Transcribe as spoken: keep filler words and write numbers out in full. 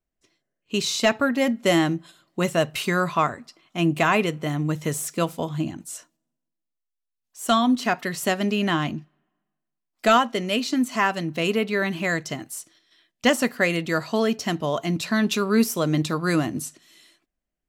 He shepherded them with a pure heart and guided them with his skillful hands. Psalm chapter seventy-nine. God, the nations have invaded your inheritance, desecrated your holy temple, and turned Jerusalem into ruins.